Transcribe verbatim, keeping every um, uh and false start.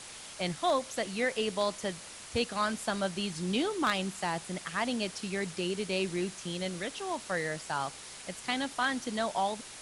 in hopes that you're able to take on some of these new mindsets and adding it to your day-to-day routine and ritual for yourself. It's kind of fun to know all